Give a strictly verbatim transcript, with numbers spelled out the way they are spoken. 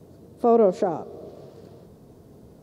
Photoshop.